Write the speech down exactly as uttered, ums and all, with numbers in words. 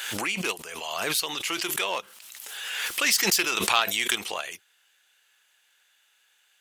rebuild their lives on the truth of God. Please consider the part you can play